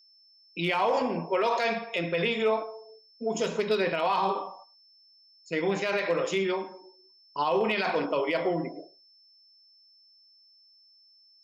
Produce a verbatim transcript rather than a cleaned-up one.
y aún coloca en, en peligro muchos puestos de trabajo, según se ha reconocido, aún en la contaduría pública.